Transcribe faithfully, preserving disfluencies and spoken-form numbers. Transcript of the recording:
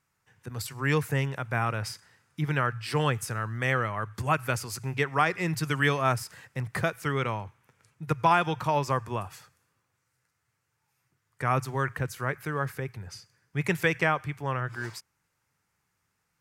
The most real thing about us, even our joints and our marrow, our blood vessels, can get right into the real us and cut through it all. The Bible calls our bluff. God's word cuts right through our fakeness. We can fake out people in our groups.